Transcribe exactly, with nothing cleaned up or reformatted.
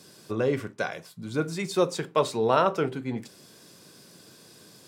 levertijd. Dus dat is iets wat zich pas later natuurlijk in die